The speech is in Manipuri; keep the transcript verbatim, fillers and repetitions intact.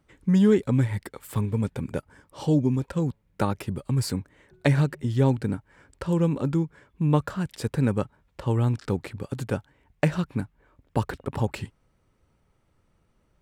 ꯃꯤꯑꯣꯏ ꯑꯃꯍꯦꯛ ꯐꯪꯕ ꯃꯇꯝꯗ ꯍꯧꯕ ꯃꯊꯧ ꯇꯥꯈꯤꯕ ꯑꯃꯁꯨꯡ ꯑꯩꯍꯥꯛ ꯌꯥꯎꯗꯅ ꯊꯧꯔꯝ ꯑꯗꯨ ꯃꯈꯥ ꯆꯠꯊꯅꯕ ꯊꯧꯔꯥꯡ ꯇꯧꯈꯤꯕ ꯑꯗꯨꯗ ꯑꯩꯍꯥꯛꯅ ꯄꯥꯈꯠꯄ ꯐꯥꯎꯈꯤ ꯫